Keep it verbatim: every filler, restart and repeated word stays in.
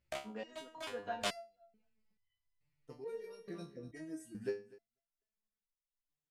مجهز لك واحدة تانية. طب قول لي بقى كده، انت مجهز